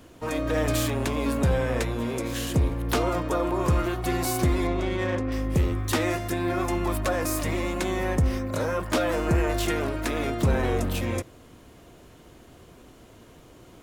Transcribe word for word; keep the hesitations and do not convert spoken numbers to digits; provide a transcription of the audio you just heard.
Ты дальше не знаешь, никто поможет, если не я. Ведь это любовь последняя, а по ночам ты плачешь.